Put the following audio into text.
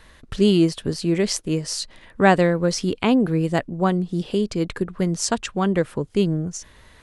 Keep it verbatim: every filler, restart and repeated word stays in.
Pleased was Eurystheus, rather was he angry that one he hated could win such wonderful things.